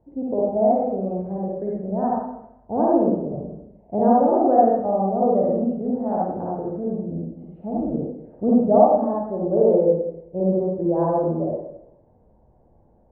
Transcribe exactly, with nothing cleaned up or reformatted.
people panicking and kind of freaking out on these things. And I want to let us all know that we do have the opportunity to change it. We don't have to live in this reality that